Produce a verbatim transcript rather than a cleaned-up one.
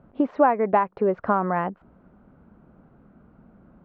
He swaggered back to his comrades.